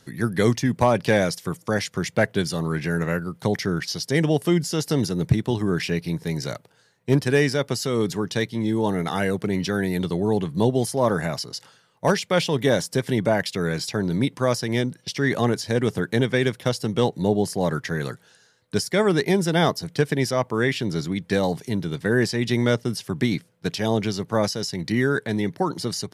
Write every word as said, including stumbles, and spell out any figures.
your go-to podcast for fresh perspectives on regenerative agriculture, sustainable food systems, and the people who are shaking things up. In today's episodes, we're taking you on an eye-opening journey into the world of mobile slaughterhouses. Our special guest, Tiffany Baxter, has turned the meat processing industry on its head with her innovative custom-built mobile slaughter trailer. Discover the ins and outs of Tiffany's operations as we delve into the various aging methods for beef, the challenges of processing deer, and the importance of support